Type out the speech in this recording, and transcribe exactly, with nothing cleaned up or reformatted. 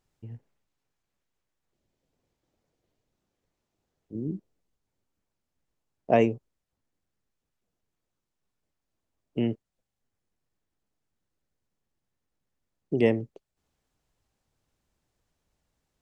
مم. ايوه. مم. جامد.